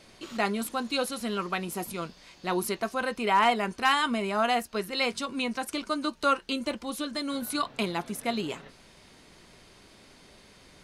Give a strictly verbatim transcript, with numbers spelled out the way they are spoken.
Daños cuantiosos en la urbanización. La buseta fue retirada de la entrada media hora después del hecho, mientras que el conductor interpuso el denuncio en la fiscalía.